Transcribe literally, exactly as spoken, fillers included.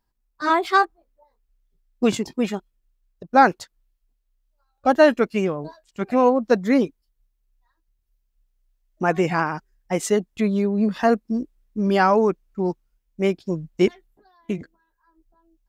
I have. Which which one? The plant. What are you talking about? Talking about the drink. Madiha, I said to you, you help me out to making this.